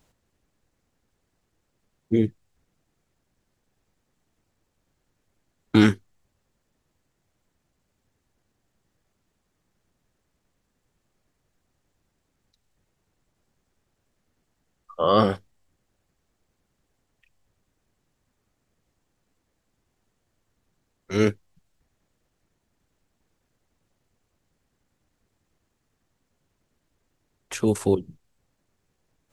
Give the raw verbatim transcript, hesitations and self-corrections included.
مم. مم. اه. مم. شوفوا.